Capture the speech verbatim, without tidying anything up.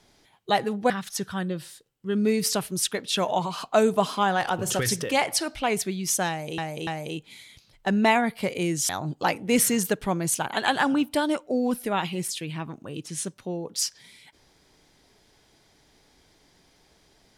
like the way you have to kind of remove stuff from scripture or over highlight other or stuff to it. Get to a place where you say, hey, America is like, this is the promised land. And, and, and we've done it all throughout history, haven't we, to support